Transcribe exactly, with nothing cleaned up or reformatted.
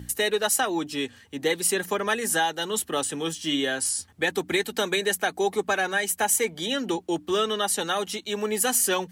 Ministério da Saúde e deve ser formalizada nos próximos dias. Beto Preto também destacou que o Paraná está seguindo o Plano Nacional de Imunização